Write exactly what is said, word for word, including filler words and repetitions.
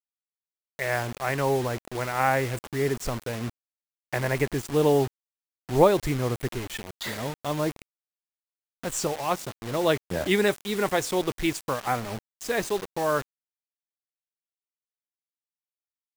And I know, like, when I have created something, and then I get this little royalty notification, you know, I'm like, that's so awesome, you know, like, yeah. even if even if I sold the piece for, I don't know, say I sold it for